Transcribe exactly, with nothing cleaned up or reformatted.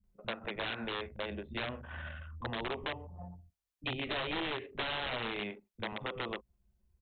bastante grande esta ilusión como grupo. Y de ahí está, eh, de nosotros